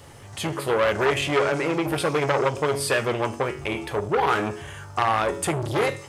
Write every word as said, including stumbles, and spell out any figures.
to chloride ratio. I'm aiming for something about one point seven, one point eight to one uh, to get